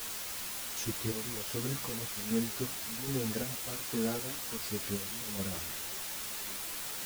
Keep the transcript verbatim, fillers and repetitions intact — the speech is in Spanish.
Su teoría sobre el conocimiento viene en gran parte dada por su teoría moral.